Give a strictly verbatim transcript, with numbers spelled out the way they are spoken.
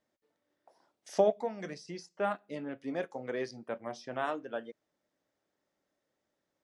Fou congressista en el primer Congrés Internacional de la Llengua.